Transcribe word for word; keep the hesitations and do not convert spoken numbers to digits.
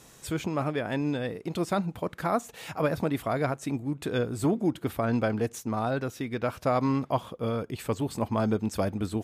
Inzwischen machen wir einen äh, interessanten Podcast, aber erstmal die Frage, hat es Ihnen gut, äh, so gut gefallen beim letzten Mal, dass Sie gedacht haben, ach, äh, ich versuche es nochmal mit dem zweiten Besuch